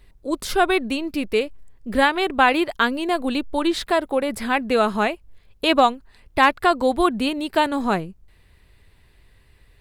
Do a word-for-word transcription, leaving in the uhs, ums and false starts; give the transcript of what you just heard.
উৎসবের দিনটিতে, গ্রামের বাড়ির আঙিনাগুলি পরিষ্কার করে ঝাঁট দেওয়া হয় এবং টাটকা গোবর দিয়ে নিকানো হয়।